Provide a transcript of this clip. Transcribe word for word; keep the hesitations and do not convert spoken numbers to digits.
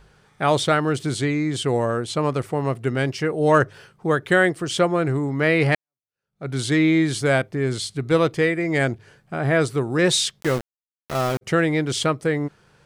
Alzheimer's disease or some other form of dementia, or who are caring for someone who may have a disease that is debilitating and uh, has the risk of uh, turning into something